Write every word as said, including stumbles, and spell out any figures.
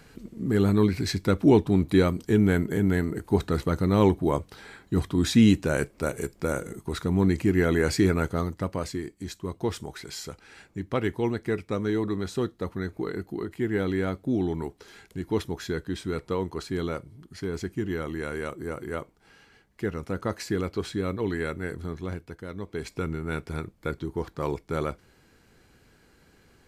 Meillähän oli siis tämä puoli tuntia ennen, ennen kohtaisväikän alkua johtui siitä, että, että koska moni kirjailija siihen aikaan tapasi istua kosmoksessa, niin pari-kolme kertaa me joudumme soittaa, kun ei kirjailijaa kuulunut, niin kosmoksia kysyä, että onko siellä, siellä se kirjailija ja, ja, ja kerran tai kaksi siellä tosiaan oli ja ne sanoivat, että lähettäkää nopeasti tänne, näin, tähän täytyy kohta olla täällä.